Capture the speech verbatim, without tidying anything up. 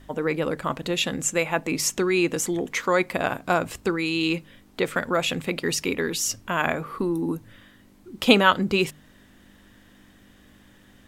all the regular competitions, they had these three, this little troika of three different Russian figure skaters uh, who came out in D.